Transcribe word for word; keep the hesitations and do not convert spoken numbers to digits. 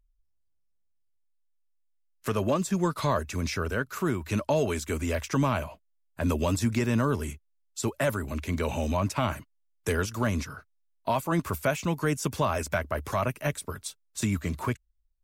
For the ones who work hard to ensure their crew can always go the extra mile, and the ones who get in early so everyone can go home on time, there's Grainger, offering professional-grade supplies backed by product experts so you can quickly